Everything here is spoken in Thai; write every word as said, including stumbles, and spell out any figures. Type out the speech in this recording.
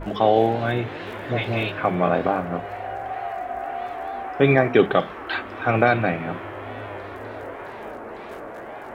เขาให้ให้ให้ทำอะไรบ้างครับเป็นงานเกี่ยวกับทางด้านไหนครับ